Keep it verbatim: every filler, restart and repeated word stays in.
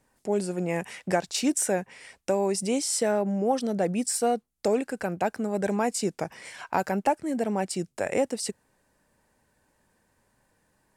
пользования горчицы, то здесь а, можно добиться только контактного дерматита. А контактный дерматит– это всегда